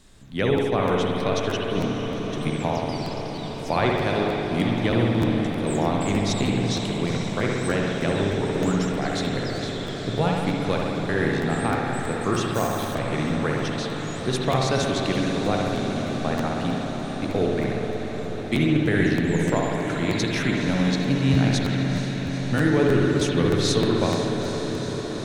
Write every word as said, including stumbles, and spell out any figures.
Yellow flowers in clusters bloom to be pollinated. Five-petaled, muted yellow bloom with elongated stamens give way to bright red, yellow, or orange waxy berries. The Blackfeet collected the berries in a hive that first frost by hitting the branches. This process was given to the Blackfeet by Napi, the old man. Beating the berries into a froth creates a treat known as Indian ice cream. Meriwether lit this road of silver bubble